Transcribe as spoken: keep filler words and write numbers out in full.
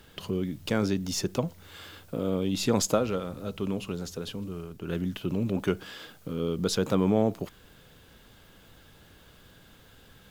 entre quinze et dix-sept ans, euh, ici en stage à, à Thonon, sur les installations de, de la ville de Thonon. Donc euh, bah, ça va être un moment pour